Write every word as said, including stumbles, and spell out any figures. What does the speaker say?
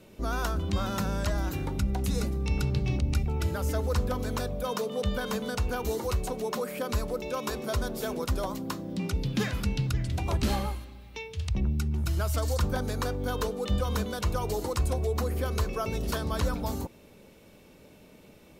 Nasa would do me medo, would pay me me pebble, would to would show me would do me permit would do. Nasa would pay me me pebble, would do me medo, would to would show me from in time I am one.